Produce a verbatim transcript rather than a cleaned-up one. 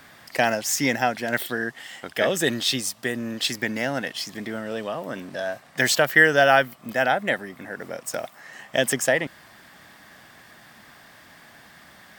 kind of seeing how Jennifer okay. goes, and she's been she's been nailing it. She's been doing really well, and uh, there's stuff here that I've that I've never even heard about. So that's exciting.